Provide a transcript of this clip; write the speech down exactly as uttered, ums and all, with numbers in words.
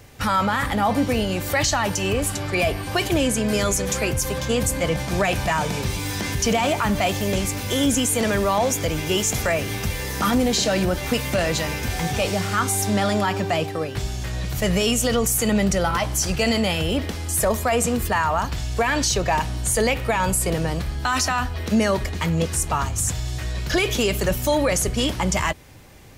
Palmer, and I'll be bringing you fresh ideas to create quick and easy meals and treats for kids that are great value. Today I'm baking these easy cinnamon rolls that are yeast-free. I'm going to show you a quick version and get your house smelling like a bakery. For these little cinnamon delights, you're going to need self-raising flour, brown sugar, select ground cinnamon, butter, milk and mixed spice. Click here for the full recipe and to add